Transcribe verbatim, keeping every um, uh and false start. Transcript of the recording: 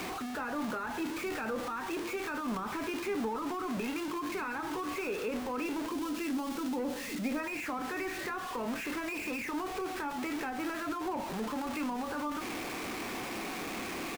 কারো গা টিপছে, কারো পা টিপছে, কারো মাথা টিপছে, বড় বড় বিল্ডিং করছে, আরাম করছে। এরপরই মুখ্যমন্ত্রীর মন্তব্য, যেখানে সরকারের স্টাফ কম সেখানে সেই সমস্ত স্টাফদের কাজে লাগানো হোক। মুখ্যমন্ত্রী মমতা বন্দ্যোপাধ্যায়